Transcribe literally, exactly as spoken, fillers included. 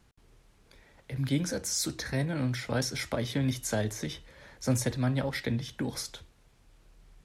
Im Gegensatz zu Tränen und Schweiß ist Speichel nicht salzig, sonst hätte man ja auch ständig Durst.